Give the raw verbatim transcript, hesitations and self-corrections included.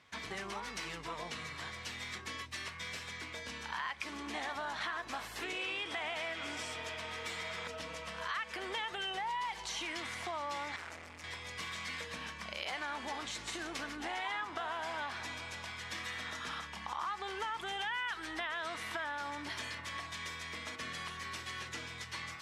They're on your own. I can never hide my feelings. I can never let you fall. And I want you to remember all the love that I've now found.